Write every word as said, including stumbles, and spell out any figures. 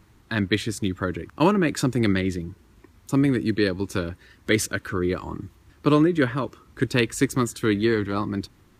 ambitious new project. I want to make something amazing, something that you'd be able to base a career on. But I'll need your help. Could take six months to a year of development.